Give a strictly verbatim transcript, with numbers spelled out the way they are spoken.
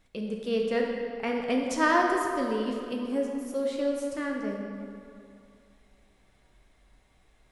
indicated an entire disbelief in his social standing.